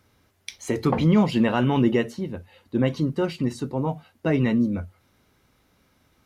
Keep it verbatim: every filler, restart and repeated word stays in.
Cette opinion généralement négative de Mackintosh n'est cependant pas unanime.